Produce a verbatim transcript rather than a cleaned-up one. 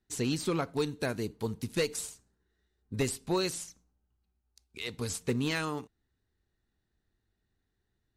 se hizo la cuenta de Pontifex. Después, eh, pues tenía